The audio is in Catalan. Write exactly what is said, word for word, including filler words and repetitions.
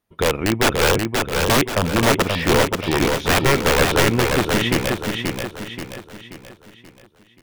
que arriba que arriba que arriba amb una versió actualitzada de les eines d'oficina.